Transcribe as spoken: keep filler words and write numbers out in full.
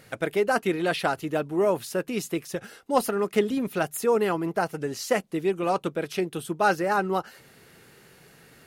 perché i dati rilasciati dal Bureau of Statistics mostrano che l'inflazione è aumentata del sette virgola otto per cento su base annua